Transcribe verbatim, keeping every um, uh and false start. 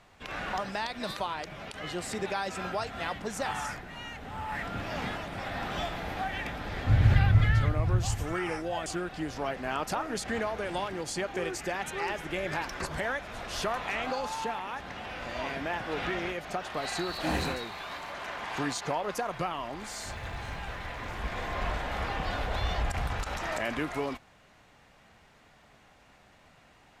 are magnified, as you'll see the guys in white now possess. Turnovers three to one Syracuse right now. Top of your screen all day long, you'll see updated stats as the game happens. Parrott, sharp angle shot, and that will be, if touched by Syracuse, a freeze call. It's out of bounds. And Duke will